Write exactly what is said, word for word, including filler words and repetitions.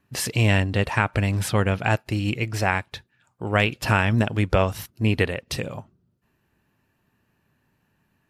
and it happening sort of at the exact right time that we both needed it to.